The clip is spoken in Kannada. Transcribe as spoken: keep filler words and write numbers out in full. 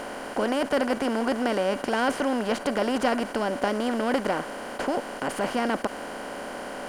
ಕೊನೆ ತರಗತಿ ಮುಗಿದ ಮೇಲೆ ಕ್ಲಾಸ್ ರೂಮ್ ಎಷ್ಟು ಗಲೀಜಾಗಿತ್ತು ಅಂತ ನೀವು ನೋಡಿದ್ರಾ? ಥೂ, ಅಸಹ್ಯನಪ್ಪ.